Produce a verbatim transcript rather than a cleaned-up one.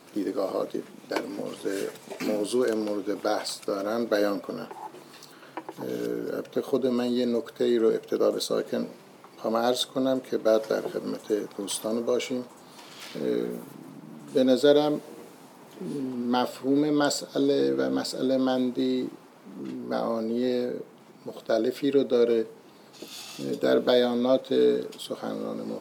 دیدگاهاتی در مورد موضوع مورد بحث دارن بیان کنن. البته خود من یه نکته ای رو ابتدا به ساکن هم عرض کنم که بعد در خدمت دوستان باشیم. به نظرم مفهوم مسئله و مسئله مندی معانی مختلفی رو داره. در بیانات سخنران